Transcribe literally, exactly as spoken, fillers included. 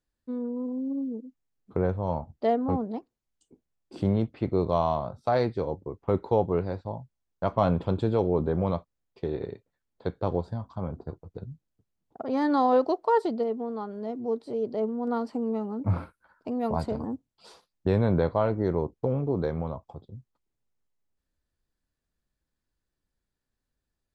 음, 그래서 그 네모네? 기니피그가 사이즈업을, 벌크업을 해서 약간 전체적으로 네모나게 됐다고 생각하면 되거든. 어, 얘는 얼굴까지 네모났네. 뭐지, 네모난 생명은? 맞아. 생명체는? 얘는 내가 알기로 똥도 네모나거든.